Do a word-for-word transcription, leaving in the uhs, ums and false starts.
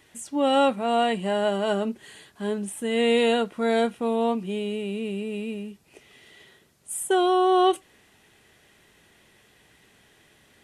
Where I am, and say a prayer for me. Soft